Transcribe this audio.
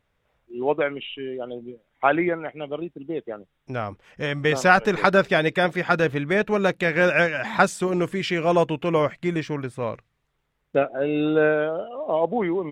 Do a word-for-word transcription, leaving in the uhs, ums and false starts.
الوضع مش يعني حاليا احنا برية البيت يعني. نعم. بساعة الحدث يعني كان في حدا في البيت ولا حسوا انه في شيء غلط وطلعوا؟ احكي لي شو اللي صار. لا ابوي وامي